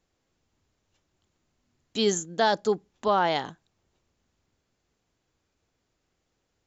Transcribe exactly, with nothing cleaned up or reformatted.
пизда тупая